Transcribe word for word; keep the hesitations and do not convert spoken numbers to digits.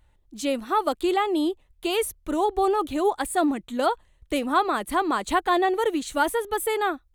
जेव्हा वकिलांनी केस pro bono घेऊ असं म्हटलं तेव्हा माझा माझ्या कानांवर विश्वासच बसेना!